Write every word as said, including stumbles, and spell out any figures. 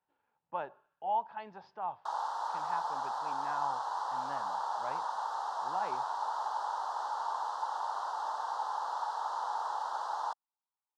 But all kinds of stuff can happen between now and then, right? Life